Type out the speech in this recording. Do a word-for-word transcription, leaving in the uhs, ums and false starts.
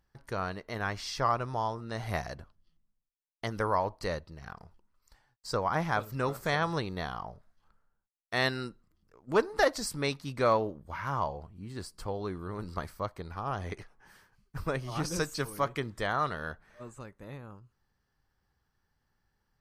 gun and I shot them all in the head. And they're all dead now. So I have That's no awesome. family now. And wouldn't that just make you go, wow, you just totally ruined my fucking high. Like, Honestly, you're such a fucking downer. I was like, damn.